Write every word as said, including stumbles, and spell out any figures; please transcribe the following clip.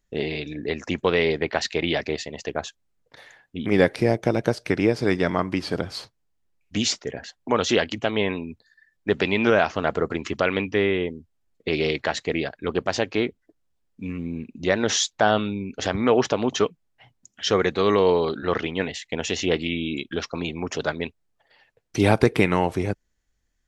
el, el tipo de, de casquería que es en este caso. Y Mira que acá a la casquería se le llaman vísceras. vísceras. Bueno, sí, aquí también, dependiendo de la zona, pero principalmente eh, casquería. Lo que pasa que mm, ya no es tan... O sea, a mí me gusta mucho, sobre todo lo- los riñones, que no sé si allí los comí mucho también. Fíjate que no, fíjate.